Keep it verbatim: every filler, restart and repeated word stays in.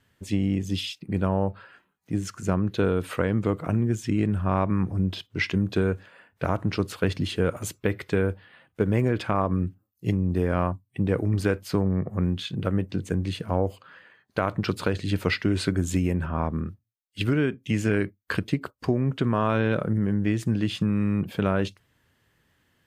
sie sich genau dieses gesamte Framework angesehen haben und bestimmte datenschutzrechtliche Aspekte bemängelt haben in der, in der Umsetzung und damit letztendlich auch datenschutzrechtliche Verstöße gesehen haben. Ich würde diese Kritikpunkte mal im, im Wesentlichen vielleicht